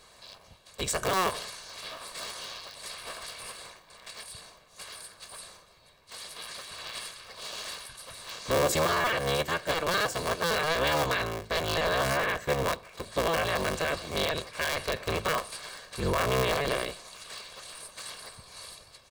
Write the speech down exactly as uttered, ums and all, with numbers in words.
Exacto.ดูสิว่าอันนี้ถ้าเกิดว่าสมมติว่าเลเวลมันเป็นเลเวลห้าขึ้นหมดทุกตัวแล้วมันจะมีอะไรเกิดขึ้นเปล่าหรือว่าไม่มีอะไรเลย